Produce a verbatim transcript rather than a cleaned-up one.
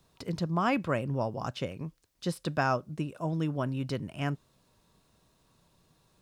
into my brain while watching, just about the only one you didn't answer.